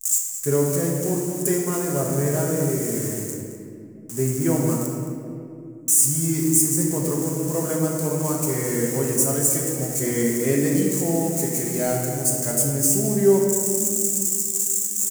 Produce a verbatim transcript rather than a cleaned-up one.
Creo que hay por tema de barrera de, de idioma, sí, sí se encontró con un problema en torno a que, oye, ¿sabes qué? Como que él le dijo que quería como sacarse un estudio